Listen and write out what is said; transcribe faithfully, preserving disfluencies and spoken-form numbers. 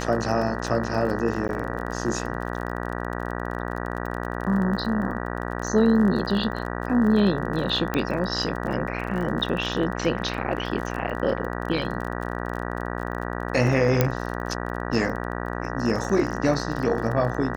穿插穿插的这些事情。哦，这样，所以你就是看电影，你也是比较喜欢看就是警察题材的电影？哎，也也会，要是有的话会